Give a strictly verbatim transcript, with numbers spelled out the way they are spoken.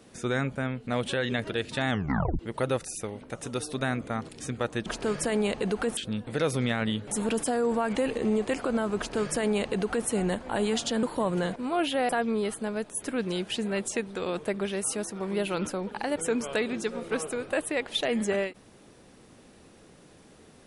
Studentem na uczelni, na której chciałem. Wykładowcy są tacy do studenta, sympatyczni. Kształcenie edukacyjne. Wyrozumiali. Zwracają uwagę nie tylko na wykształcenie edukacyjne, a jeszcze duchowne. Może czasami jest nawet trudniej przyznać się do tego, że jest się osobą wierzącą, ale są tutaj ludzie po prostu tacy jak wszędzie.